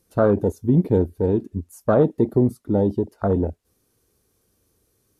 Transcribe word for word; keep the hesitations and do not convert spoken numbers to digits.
teilt das Winkelfeld in zwei deckungsgleiche Teile.